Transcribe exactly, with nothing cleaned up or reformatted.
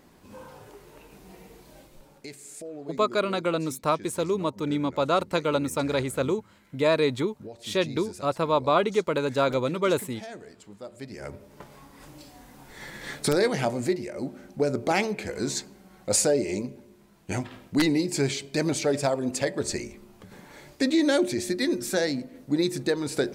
ಉಪಕರಣಗಳನ್ನು ಸ್ಥಾಪಿಸಲು ಮತ್ತು ನಿಮ್ಮ ಪದಾರ್ಥಗಳನ್ನು ಸಂಗ್ರಹಿಸಲು ಗ್ಯಾರೇಜು, ಶೆಡ್ಡು ಅಥವಾ ಬಾಡಿಗೆ ಪಡೆದ ಜಾಗವನ್ನು ಬಳಸಿ. So there we have a video where the bankers are saying, you know, we need to demonstrate our integrity. Did you notice? It didn't say we need to demonstrate